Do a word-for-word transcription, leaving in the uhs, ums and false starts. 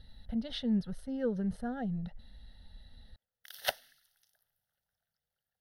Conditions were sealed and signed.